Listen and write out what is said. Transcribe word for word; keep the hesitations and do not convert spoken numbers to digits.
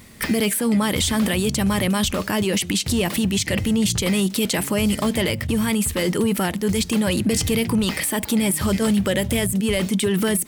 Berek să umare Chandra Iecea Mare Mașloc Alioș Pișchia Fibiș Cărpiniș Cenei Checea Foeni Otelec Iohannisfeld Uivar Dudeștinoi Beșchire Cumic Sat Chinez Hodoni Bărăteaz Bilet Giulvăz